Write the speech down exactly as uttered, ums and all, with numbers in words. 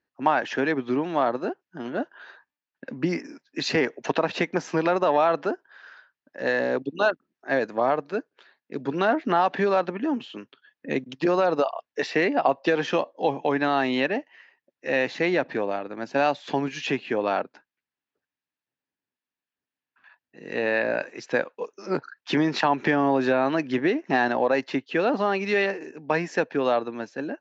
Ama şöyle bir durum vardı kanka. Bir şey fotoğraf çekme sınırları da vardı. Eee, bunlar evet vardı. E, bunlar ne yapıyorlardı biliyor musun? Eee, gidiyorlardı a şey at yarışı o oynanan yere, eee, şey yapıyorlardı mesela sonucu çekiyorlardı. Eee, işte o ıh, kimin şampiyon olacağını gibi yani orayı çekiyorlar sonra gidiyor ya bahis yapıyorlardı mesela.